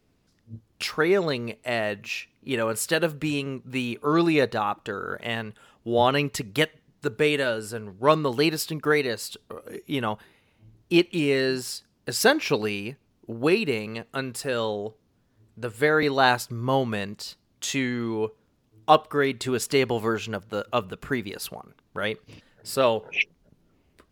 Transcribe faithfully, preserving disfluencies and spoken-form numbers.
trailing edge, you know, instead of being the early adopter and wanting to get the betas and run the latest and greatest, you know, it is essentially waiting until the very last moment to upgrade to a stable version of the of the previous one, right? So